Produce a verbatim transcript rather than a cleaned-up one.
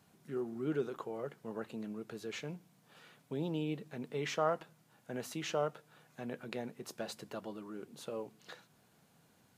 your root of the chord. We're working in root position. We need an A sharp and a C sharp, and again, it's best to double the root. So